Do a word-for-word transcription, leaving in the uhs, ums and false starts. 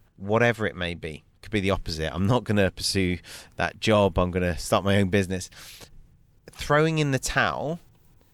whatever it may be. It could be the opposite. I'm not going to pursue that job. I'm going to start my own business. Throwing in the towel